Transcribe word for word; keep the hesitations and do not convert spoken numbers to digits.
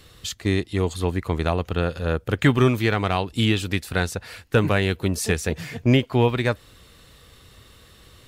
que eu resolvi convidá-la para, uh, para que o Bruno Vieira Amaral e a Judite França também a conhecessem. Nico, obrigado.